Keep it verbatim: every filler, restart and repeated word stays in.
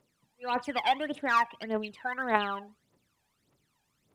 We walk to the end of the track, and then we turn around.